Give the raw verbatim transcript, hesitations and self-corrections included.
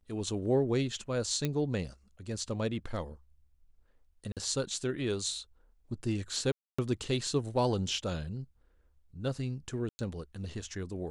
It was a war waged by a single man against a mighty power, and as such there is, with the exception of the case of Wallenstein, nothing to resemble it in the history of the world.